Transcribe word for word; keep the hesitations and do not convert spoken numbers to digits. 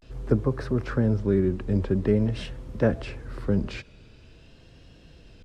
The books were translated into Danish, Dutch, French,